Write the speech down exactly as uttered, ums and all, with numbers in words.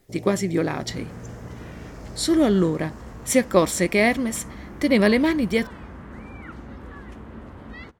quasi violacei. Solo allora si accorse che Hermes teneva le mani dietro